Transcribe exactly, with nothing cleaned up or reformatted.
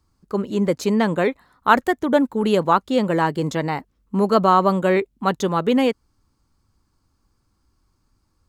இந்தச் சின்னங்கள் அர்த்தத்துடன் கூடிய வாக்கியங்களாகின்றன, முகபாவங்கள் மற்றும் அபிநயத்